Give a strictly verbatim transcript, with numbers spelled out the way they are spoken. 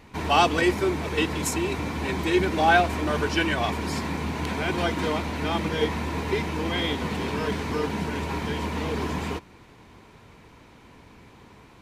Bob Latham of A P C, and David Lyle from our Virginia office. And I'd like to nominate Pete Ruane of the American Road and Transportation Builders.